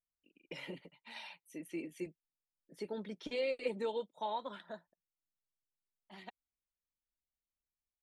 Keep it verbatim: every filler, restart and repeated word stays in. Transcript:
C'est c'est c'est c'est compliqué de reprendre.